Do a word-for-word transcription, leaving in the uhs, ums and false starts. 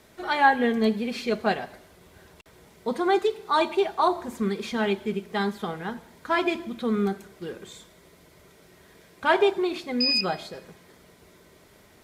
ayarlarına giriş yaparak otomatik I P alt kısmını işaretledikten sonra kaydet butonuna tıklıyoruz. Kaydetme işlemimiz başladı.